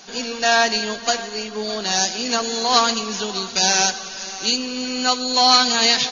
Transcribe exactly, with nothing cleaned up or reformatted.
إِلَّا لِيُقَرِّبُونَا إِلَى اللَّهِ زُلْفَىٰ إِنَّ اللَّهَ يَحْكُمُ